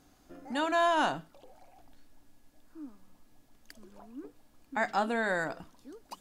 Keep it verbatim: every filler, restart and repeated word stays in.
Nona! Our other